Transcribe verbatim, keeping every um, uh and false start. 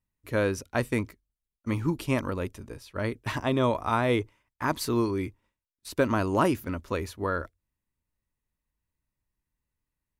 because I think, I mean, who can't relate to this, right? I know I absolutely spent my life in a place where